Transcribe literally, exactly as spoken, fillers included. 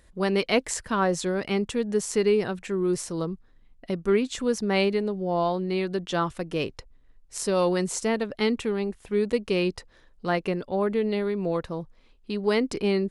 When the ex-Kaiser entered the city of Jerusalem, a breach was made in the wall near the Jaffa Gate. So instead of entering through the gate like an ordinary mortal, he went in